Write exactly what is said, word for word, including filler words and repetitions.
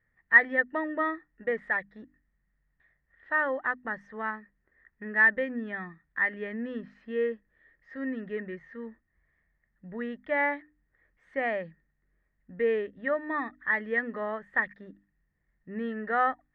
Alia kponggbong besaki. Fao akpasua nga benyo alieni fie suninge besu. Buike se be yomo aliengo saki. Ningo